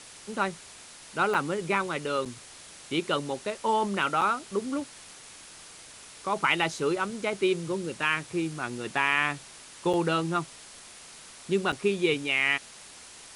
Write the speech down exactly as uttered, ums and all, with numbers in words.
thôi. Đó là mới ra ngoài đường. Chỉ cần một cái ôm nào đó đúng lúc. Có phải là sưởi ấm trái tim của người ta khi mà người ta cô đơn không? Nhưng mà khi về nhà